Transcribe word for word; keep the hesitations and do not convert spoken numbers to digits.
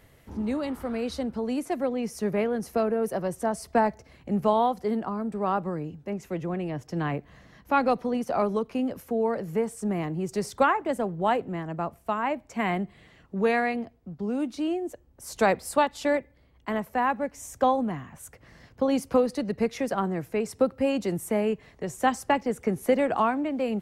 New information. Police have released surveillance photos of a suspect involved in an armed robbery. Thanks for joining us tonight. Fargo police are looking for this man. He's described as a white man, about five ten, wearing blue jeans, striped sweatshirt, and a fabric skull mask. Police posted the pictures on their Facebook page and say the suspect is considered armed and dangerous.